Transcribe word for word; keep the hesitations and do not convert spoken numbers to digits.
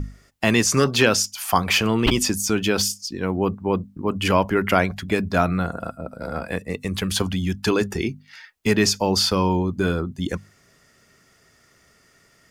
And it's not just functional needs; it's not just, you know, what what what job you're trying to get done uh, uh, in terms of the utility. It is also the the